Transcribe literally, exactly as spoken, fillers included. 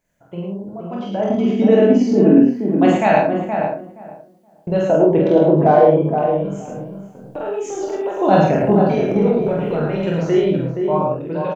Tem uma quantidade de filler absurda. Mas, cara, mas, cara, dessa luta que é do Brian e Cansa, pra mim são espetaculares, cara. Porque eu, particularmente, eu não sei, ó, depois eu